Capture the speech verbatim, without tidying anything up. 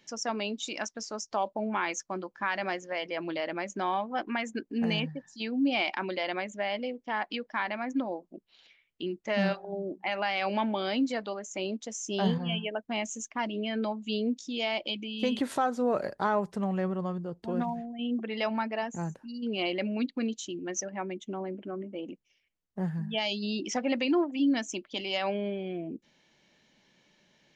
socialmente as pessoas topam mais quando o cara é mais velho e a mulher é mais nova, mas n- nesse É, filme é a mulher é mais velha e o, ca- e o cara é mais novo. hum, Então, ela é uma mãe de adolescente, assim, e aí aham. ela conhece esse carinha novinho que é Quem ele. que faz o. Ah, tu não lembra o nome do Eu ator, né? não lembro, ele é uma Ah, tá. gracinha, ele é muito bonitinho, mas eu realmente não lembro o nome dele. E Aham. aí, só que ele é bem novinho, assim, porque ele é um